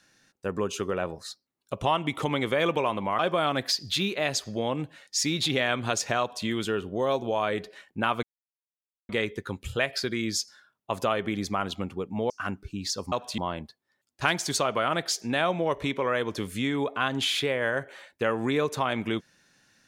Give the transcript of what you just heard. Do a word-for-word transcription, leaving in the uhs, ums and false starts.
their blood sugar levels. Upon becoming available on the market, iBionics G S one C G M has helped users worldwide navigate the complexities of diabetes management with more and peace of mind. Thanks to iBionics, now more people are able to view and share their real-time glucose